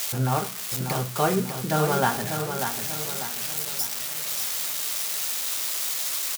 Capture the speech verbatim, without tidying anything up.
nord del Coll del Baladre.